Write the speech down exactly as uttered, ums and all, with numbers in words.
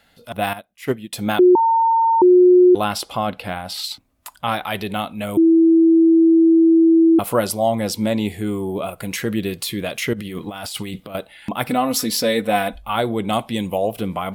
that tribute to Matt last podcast. I, I did not know for as long as many who uh, contributed to that tribute last week, but I can honestly say that I would not be involved in Bible